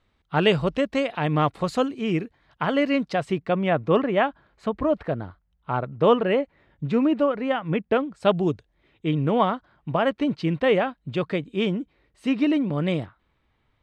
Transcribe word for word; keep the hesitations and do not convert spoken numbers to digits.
ᱟᱞᱮ ᱦᱚᱛᱮᱛᱮ ᱟᱭᱢᱟ ᱯᱷᱚᱥᱚᱞ ᱤᱨ ᱟᱞᱮᱨᱮᱱ ᱪᱟᱹᱥᱤ ᱠᱟᱹᱢᱤᱭᱟᱹ ᱫᱚᱞ ᱨᱮᱭᱟᱜ ᱥᱳᱯᱨᱳᱫ ᱠᱟᱱᱟ ᱟᱨ ᱫᱚᱞ ᱨᱮ ᱡᱩᱢᱤᱫᱚᱜ ᱨᱮᱭᱟᱜ ᱢᱤᱫᱴᱟᱝ ᱥᱟᱹᱵᱩᱫᱽ ᱾ ᱤᱧ ᱱᱚᱶᱟ ᱵᱟᱨᱮᱛᱮᱧ ᱪᱤᱱᱛᱟᱹᱭᱟ ᱡᱚᱠᱷᱮᱡ ᱤᱧ ᱥᱤᱜᱤᱞᱤᱧ ᱢᱚᱱᱮᱭᱟ ᱾